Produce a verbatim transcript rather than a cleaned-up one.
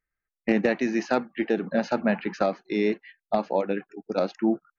Uh, that is the sub uh, submatrix of A of order two cross two.